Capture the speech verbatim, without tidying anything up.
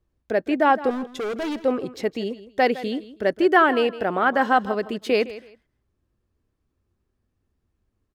प्रतिदातुं चोदयितुम् इच्छति तर्हि प्रतिदाने प्रमादः भवति चेत्